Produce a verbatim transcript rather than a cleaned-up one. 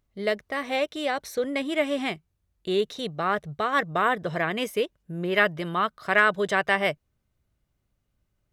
लगता है कि आप सुन नहीं रहे हैं। एक ही बात बार बार दोहराने से मेरा दिमाग खराब हो जाता है।